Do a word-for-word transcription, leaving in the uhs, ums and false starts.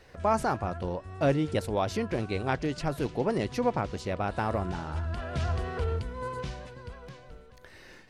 巴桑파도 어리 계속 워싱턴게 nga주 차수 고번에 주바파도 셰바 따로나